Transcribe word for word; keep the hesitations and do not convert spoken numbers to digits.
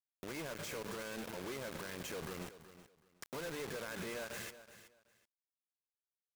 we have children or we have grandchildren, wouldn't it be a good idea